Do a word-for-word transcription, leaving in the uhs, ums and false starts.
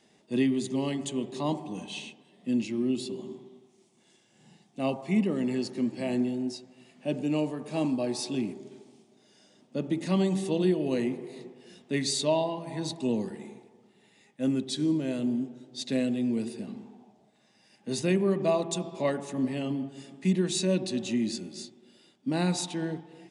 that he was going to accomplish in Jerusalem. Now Peter and his companions had been overcome by sleep, but becoming fully awake, they saw his glory and the two men standing with him. As they were about to part from him, Peter said to Jesus, "Master,